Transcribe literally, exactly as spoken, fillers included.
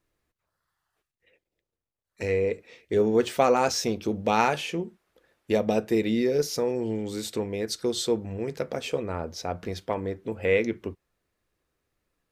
É, eu vou te falar assim que o baixo e a bateria são uns instrumentos que eu sou muito apaixonado, sabe? Principalmente no reggae,